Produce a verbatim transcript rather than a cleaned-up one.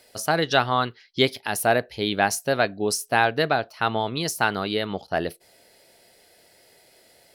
سر جهان یک اثر پیوسته و گسترده بر تمامی صنایع مختلف